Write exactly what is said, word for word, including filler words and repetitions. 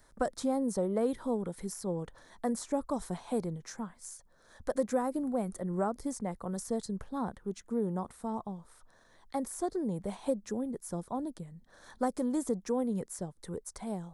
But Tienzo laid hold of his sword and struck off a head in a trice. But the dragon went and rubbed his neck on a certain plant which grew not far off, and suddenly the head joined itself on again, like a lizard joining itself to its tail.